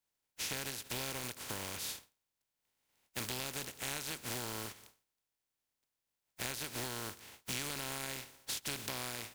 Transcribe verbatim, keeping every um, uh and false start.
shed his blood on the cross. And beloved, as it were, as it were, you and I stood by